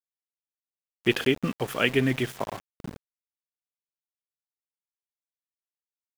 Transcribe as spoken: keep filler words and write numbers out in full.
Wir treten auf eigene Gefahr.